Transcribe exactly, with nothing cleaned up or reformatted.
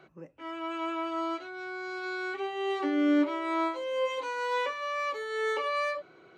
Ve